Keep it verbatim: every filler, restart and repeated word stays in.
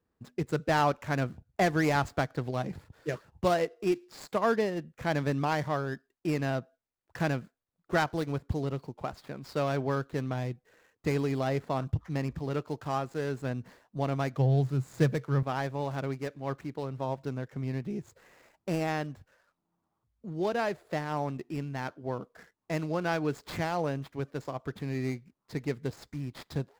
it's about kind of every aspect of life. Yep. But it started kind of in my heart in a kind of grappling with political questions. So I work in my daily life on p- many political causes, and one of my goals is civic revival. How do we get more people involved in their communities? And what I found in that work, and when I was challenged with this opportunity to give the speech to